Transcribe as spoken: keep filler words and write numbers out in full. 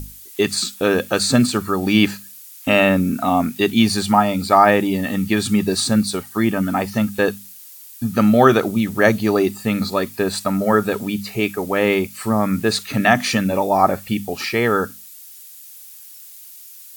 it's a, a sense of relief, and um, it eases my anxiety and, and gives me this sense of freedom. And I think that the more that we regulate things like this, the more that we take away from this connection that a lot of people share.